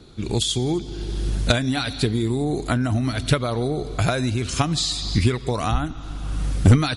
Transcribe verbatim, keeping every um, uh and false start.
الأصول أن يعتبروا أنهم اعتبروا هذه الخمس في القرآن ثم